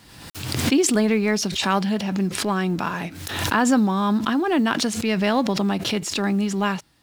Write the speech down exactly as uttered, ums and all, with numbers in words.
These later years of childhood have been flying by. As a mom, I want to not just be available to my kids during these last